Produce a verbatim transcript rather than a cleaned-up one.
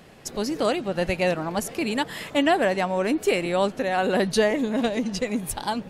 Espositori potete chiedere una mascherina e noi ve la diamo volentieri, oltre al gel igienizzante.